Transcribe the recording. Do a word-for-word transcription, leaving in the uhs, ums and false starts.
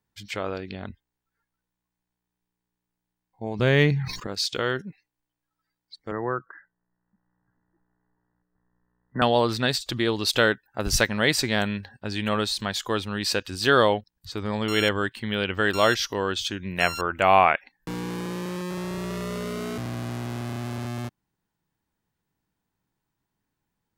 Should try that again. Hold A, press start. This better work. Now, while it's nice to be able to start at the second race again, as you notice, my score has been reset to zero, so the only way to ever accumulate a very large score is to never die.